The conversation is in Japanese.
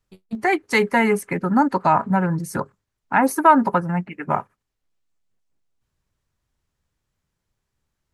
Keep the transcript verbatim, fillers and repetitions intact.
痛いっちゃ痛いですけど、なんとかなるんですよ。アイスバーンとかじゃなければ。